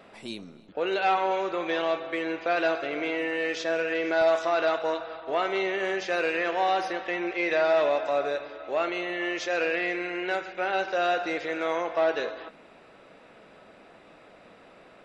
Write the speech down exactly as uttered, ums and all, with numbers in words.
قل أعوذ برب الفلق من شر ما خلق ومن شر غاسق إذا وقب ومن شر النفاثات في العقد